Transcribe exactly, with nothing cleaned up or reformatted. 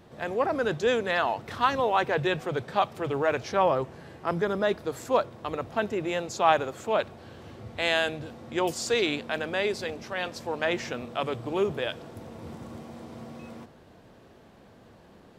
And what I'm going to do now, kind of like I did for the cup for the reticello, I'm going to make the foot. I'm going to punty the inside of the foot. And you'll see an amazing transformation of a glue bit.